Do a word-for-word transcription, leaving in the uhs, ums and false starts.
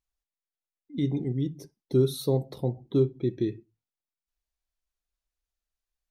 in huit deux cent trente-deux pp.